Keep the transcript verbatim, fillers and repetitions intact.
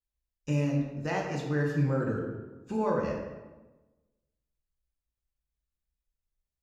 And that is where he murdered Flores.